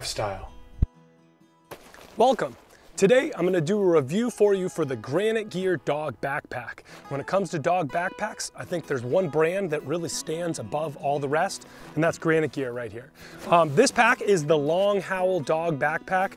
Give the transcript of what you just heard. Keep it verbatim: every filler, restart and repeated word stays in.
Style. Welcome. Today I'm going to do a review for you for the Granite Gear dog backpack. When it comes to dog backpacks, I think there's one brand that really stands above all the rest, and that's Granite Gear right here. Um, this pack is the Long Howl Dog Backpack.